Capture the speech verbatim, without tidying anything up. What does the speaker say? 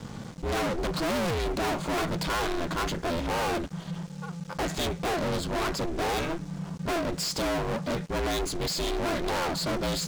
Now, the play ain't doubtful at the time the contract they had. I think that it was wanted then, but it's still, it remains to be seen right now, so there's